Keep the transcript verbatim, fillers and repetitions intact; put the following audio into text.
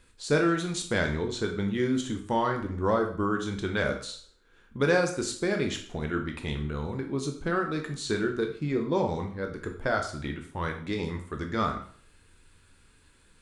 Setters and spaniels had been used to find and drive birds into nets, but as the Spanish pointer became known, it was apparently considered that he alone had the capacity to find game for the gun.